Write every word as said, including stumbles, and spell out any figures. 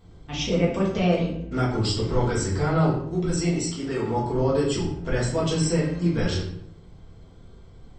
Naši reporteri. Nakon što progaze kanal, u brzini skidaju mokru odeću, presvlače se i beže.